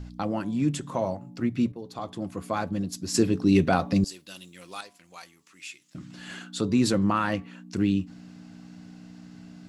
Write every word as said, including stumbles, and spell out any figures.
I want you to call three people, talk to them for five minutes specifically about things they've done in your life and why you appreciate them. So these are my three